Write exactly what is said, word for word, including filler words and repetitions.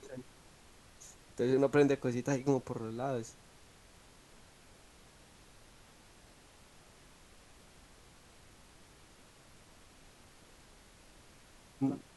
Entonces uno prende cositas ahí como por los lados.